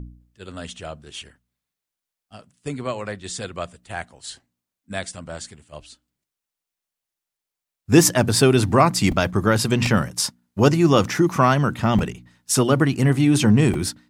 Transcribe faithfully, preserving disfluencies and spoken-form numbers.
did a nice job this year. Uh, think about what I just said about the tackles. Next on Basket of Phelps. This episode is brought to you by Progressive Insurance. Whether you love true crime or comedy, celebrity interviews or news,